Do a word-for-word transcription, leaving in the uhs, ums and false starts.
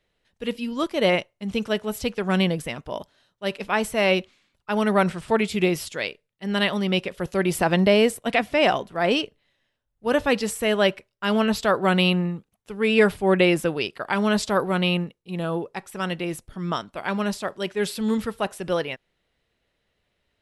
But if you look at it and think like, let's take the running example. Like if I say, I want to run for forty-two days straight, and then I only make it for thirty-seven days, like I failed, right? What if I just say like, I want to start running three or four days a week, or I want to start running, you know, X amount of days per month, or I want to start, like there's some room for flexibility.